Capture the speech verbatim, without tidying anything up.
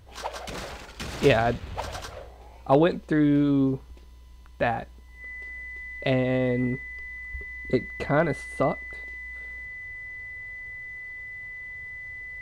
yeah, I, I went through that, and it kind of sucked.